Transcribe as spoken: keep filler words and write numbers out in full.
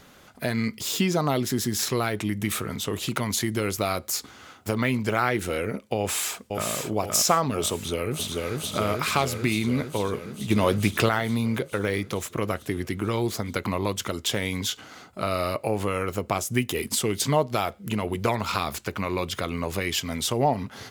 And his analysis is slightly different. So he considers that the main driver of, of uh, what uh, Summers uh, observes, observes uh, has observes, been, observes, or you know, a declining rate of productivity growth and technological change uh, over the past decade. So it's not that you know we don't have technological innovation and so on,